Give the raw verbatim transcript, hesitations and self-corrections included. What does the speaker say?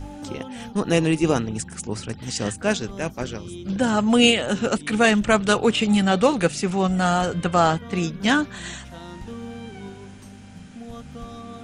Ну, наверное, Лидия Ивановна несколько слов сначала скажет, да, пожалуйста. Да, мы открываем, правда, очень ненадолго, всего на два-три дня.